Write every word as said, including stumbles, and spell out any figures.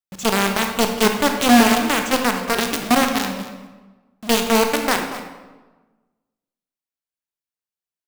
chỉ là đang tìm kiếm thông tin mới mà chưa hẳn có ý định mua hàng, vì thế bất bận.